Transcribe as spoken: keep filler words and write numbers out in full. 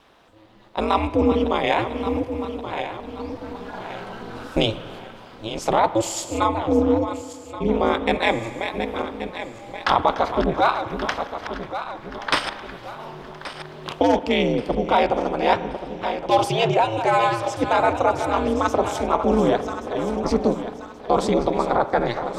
enam puluh lima ya, enam puluh lima ya. Nih, ini seratus enam puluh lima nm. Apakah kebuka? Oke, kebuka ya teman-teman ya. Torsinya di angka sekitaran seratus enam puluh lima sampai seratus lima puluh ya. Di situ torsi untuk mengeratkan ya.